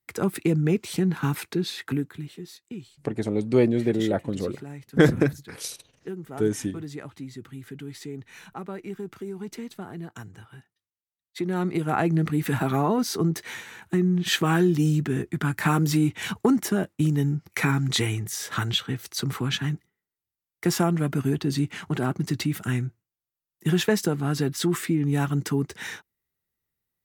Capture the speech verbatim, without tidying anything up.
auf ihr mädchenhaftes, glückliches Ich. Porque son los dueños de la consola. Irgendwann sí. würde sie auch diese Briefe durchsehen, aber ihre Priorität war eine andere. Sie nahm ihre eigenen Briefe heraus und ein Schwall Liebe überkam sie. Unter ihnen kam Janes Handschrift zum Vorschein. Cassandra berührte sie und atmete tief ein. Ihre Schwester war seit so vielen Jahren tot.